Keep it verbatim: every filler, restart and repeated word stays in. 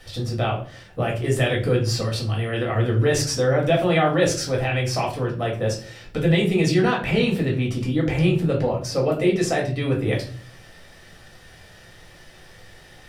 Questions about, like, is that a good source of money, or are there risks? There are, definitely are risks with having software like this. But the main thing is you're not paying for the V T T, you're paying for the book. So what they decide to do with the